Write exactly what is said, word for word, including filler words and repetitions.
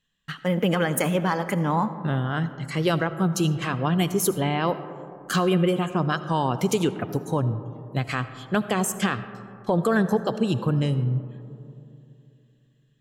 มันเป็นกำลังใจให้บาสแล้วกันเนาะอ๋อนะคะยอมรับความจริงค่ะว่าในที่สุดแล้วเขายังไม่ได้รักเรามากพอที่จะหยุดกับทุกคนนะคะน้องกัสค่ะผมกำลังคบกับผู้หญิงคนหนึ่ง